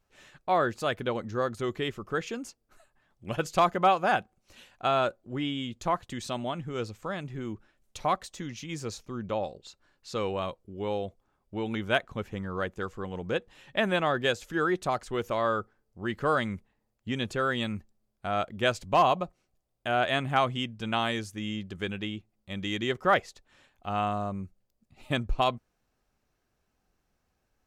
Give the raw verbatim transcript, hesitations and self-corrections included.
Are psychedelic drugs okay for Christians? Let's talk about that. Uh, we talked to someone who has a friend who talks to Jesus through dolls. So uh, we'll we'll leave that cliffhanger right there for a little bit. And then our guest Fury talks with our recurring Unitarian uh, guest Bob uh, and how he denies the divinity and deity of Christ. Um, and Bob